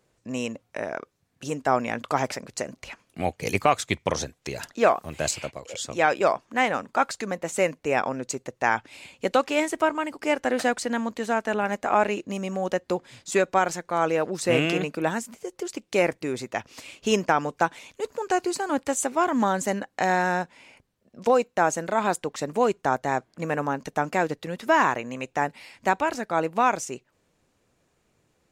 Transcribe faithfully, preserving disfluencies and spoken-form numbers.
niin äh, hinta on jäänyt kahdeksankymmentä senttiä. Okei, eli kaksikymmentä prosenttia joo. on tässä tapauksessa. Ja joo, näin on. kaksikymmentä senttiä on nyt sitten tämä. Ja toki eihän se varmaan niin kuin kertarysäyksenä, mutta jos ajatellaan, että Ari-nimi muutettu syö parsakaalia useinkin, mm. niin kyllähän se tietysti kertyy sitä hintaa. Mutta nyt mun täytyy sanoa, että tässä varmaan sen ää, voittaa sen rahastuksen, voittaa tämä nimenomaan, että tätä on käytetty nyt väärin. Nimittäin tämä parsakaalin varsi